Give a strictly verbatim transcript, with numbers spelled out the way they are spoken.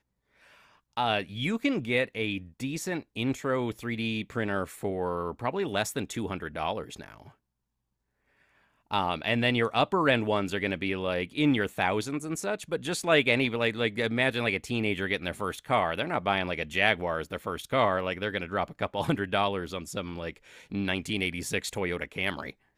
Uh, you can get a decent intro three D printer for probably less than two hundred dollars now. Um, and then your upper end ones are going to be like in your thousands and such, but just like any, like, like imagine like a teenager getting their first car. They're not buying like a Jaguar as their first car. Like they're going to drop a couple hundred dollars on some like nineteen eighty-six Toyota Camry.